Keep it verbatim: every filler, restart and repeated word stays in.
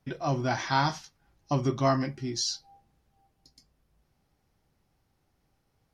of the half of the garment piece.